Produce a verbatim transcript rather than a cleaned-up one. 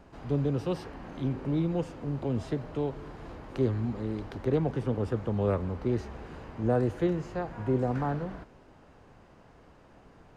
donde nosotros incluimos un concepto que, es, eh, que creemos que es un concepto moderno, que es la defensa de la mano